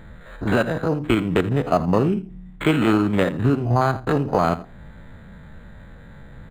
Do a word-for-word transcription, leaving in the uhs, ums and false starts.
là đã không tìm đến nơi ở mới, cái lều nệm hương hoa thơm quả.